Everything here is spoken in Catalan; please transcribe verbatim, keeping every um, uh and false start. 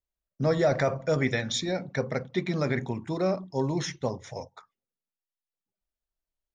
No hi ha cap evidència que practiquin l'agricultura o l'ús del foc.